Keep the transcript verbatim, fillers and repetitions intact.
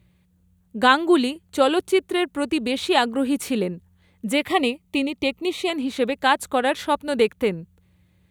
গাঙ্গুলি চলচ্চিত্রের প্রতি বেশি আগ্রহী ছিলেন, যেখানে তিনি টেকনিশিয়ান হিসেবে কাজ করার স্বপ্ন দেখতেন।